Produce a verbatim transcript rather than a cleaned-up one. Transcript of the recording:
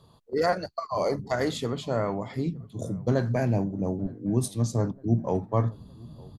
يعني اه انت عايش يا باشا وحيد، وخد بالك بقى لو لو وسط مثلا جروب او بارت،